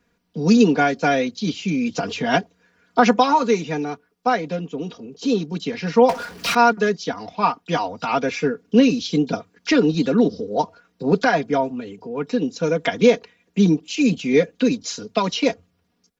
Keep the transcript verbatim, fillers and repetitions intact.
不应该再继续掌权。二十八号这一天呢，拜登总统进一步解释说，他的讲话表达的是内心的正义的怒火，不代表美国政策的改变，并拒绝对此道歉。